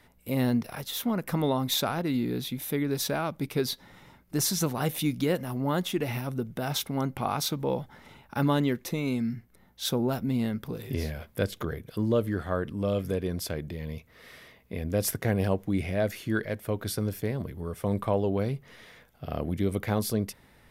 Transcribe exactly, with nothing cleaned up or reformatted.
And I just want to come alongside of you as you figure this out, because this is the life you get, and I want you to have the best one possible. I'm on your team, so let me in, please. Yeah, that's great. I love your heart. Love that insight, Danny. And that's the kind of help we have here at Focus on the Family. We're a phone call away. Uh, we do have a counseling team.